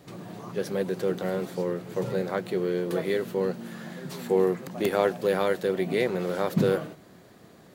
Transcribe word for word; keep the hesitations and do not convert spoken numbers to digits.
Just made the third round for, for playing hockey. We, we're here for for be hard, play hard every game, and we have to